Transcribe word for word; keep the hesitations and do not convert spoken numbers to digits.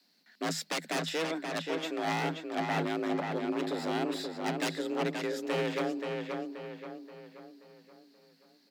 Nossa expectativa é continuar trabalhando ainda por muitos anos, até que os Muriquis estejam